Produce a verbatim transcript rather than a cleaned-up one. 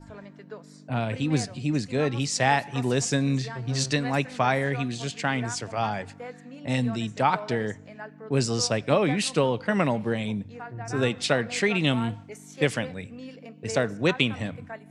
Uh, he was he was good. He sat, he listened. He just didn't like fire. He was just trying to survive. And the doctor was just like, "Oh, you stole a criminal brain." So they started treating him differently. They started whipping him.